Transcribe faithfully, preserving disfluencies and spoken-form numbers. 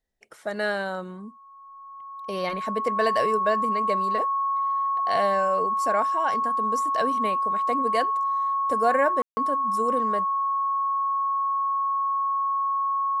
فانا يعني حبيت البلد قوي، والبلد هناك جميلة. أه وبصراحة انت هتنبسط قوي هناك، ومحتاج بجد تجرب ان انت تزور المدينة